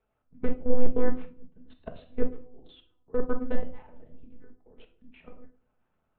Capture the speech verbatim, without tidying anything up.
Bitcoin learned from the necessity of rules, wherever men have any intercourse with each other.